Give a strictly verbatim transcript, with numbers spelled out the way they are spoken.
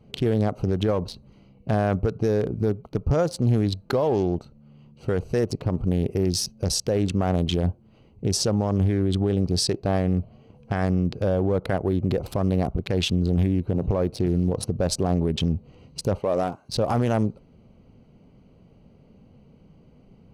queuing up for the jobs. Uh, but the, the, the person who is gold for a theatre company is a stage manager, is someone who is willing to sit down and uh, work out where you can get funding applications and who you can apply to and what's the best language and stuff like that. So, I mean, I'm